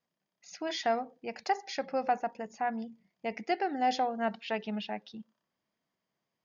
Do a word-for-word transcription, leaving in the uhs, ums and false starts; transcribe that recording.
Słyszę, jak czas przepływa za plecami, jak gdybym leżał nad brzegiem rzeki.